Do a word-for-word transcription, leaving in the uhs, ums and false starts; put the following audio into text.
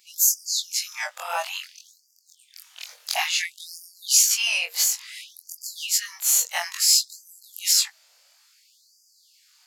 in your body as you receives presence and this